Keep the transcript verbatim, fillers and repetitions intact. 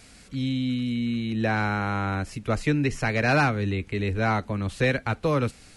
y la situación desagradable que les da a conocer a todos los